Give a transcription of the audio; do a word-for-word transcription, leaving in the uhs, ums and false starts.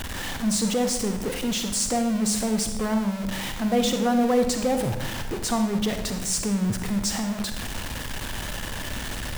and suggested that he should stain his face brown and they should run away together, but Tom rejected the scheme with contempt.